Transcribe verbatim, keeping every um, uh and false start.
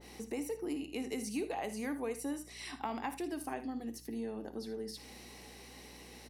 is basically is, is you guys, your voices. Um, after the five more minutes video that was released